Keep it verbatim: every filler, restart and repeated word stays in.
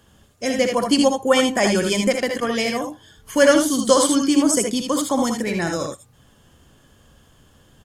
El Deportivo Cuenca y Oriente Petrolero fueron sus dos últimos equipos como entrenador.